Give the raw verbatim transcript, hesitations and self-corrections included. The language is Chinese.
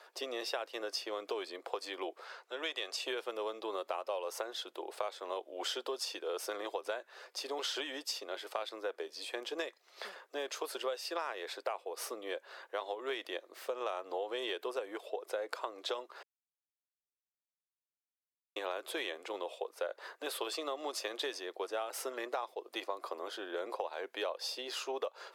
今年夏天的气温都已经破纪录。那瑞典七月份的温度呢达到了三十度，发生了五十多起的森林火灾，其中十余起呢是发生在北极圈之内。那除此之外，希腊也是大火肆虐，然后瑞典、芬兰、挪威也都在与火灾抗争。以来最严重的火灾，那所幸呢，目前这几个国家森林大火的地方可能是人口还是比较稀疏的，